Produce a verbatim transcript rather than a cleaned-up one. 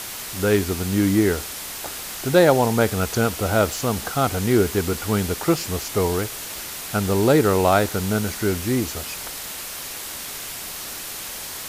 days of the new year. Today I want to make an attempt to have some continuity between the Christmas story and the later life and ministry of Jesus.